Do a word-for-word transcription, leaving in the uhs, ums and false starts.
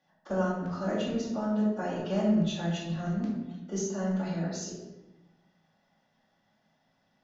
The Latin clergy responded by again charging Hun, this time for heresy.